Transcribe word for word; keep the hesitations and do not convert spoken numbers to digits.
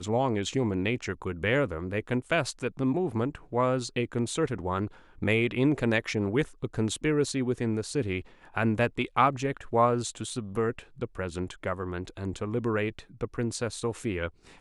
As long as human nature could bear them, they confessed that the movement was a concerted one, made in connection with a conspiracy within the city, and that the object was to subvert the present government and to liberate the Princess Sophia,